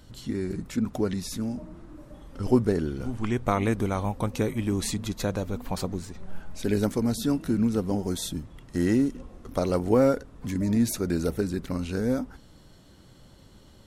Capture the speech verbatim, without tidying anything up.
qui est une coalition rebelle. Vous voulez parler de la rencontre qui a eu lieu au sud du Tchad avec François Bozé? C'est les informations que nous avons reçues. Et par la voix du ministre des Affaires étrangères,